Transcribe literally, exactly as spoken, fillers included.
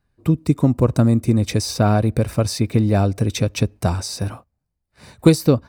tutti comportamenti necessari per far sì che gli altri ci accettassero. Questo